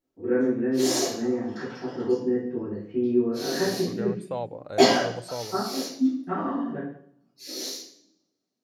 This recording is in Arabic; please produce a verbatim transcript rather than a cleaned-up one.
وبرغم من ذلك كمان يعني ما خدتش حتى دوت نت ولا سي و أخدت دي مش كتير. صعبة، أيوه، صعبة، صعبة. آه، آه، آه، ب